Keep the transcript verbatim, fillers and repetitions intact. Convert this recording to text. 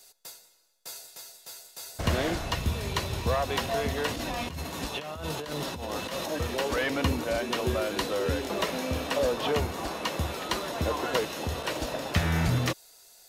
Name? Robbie Krieger. John Dinsmore. Raymond Daniel Manzarek. Uh, Jim. Application.